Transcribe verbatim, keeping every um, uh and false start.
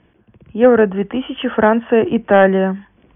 евро две тысячи франция италия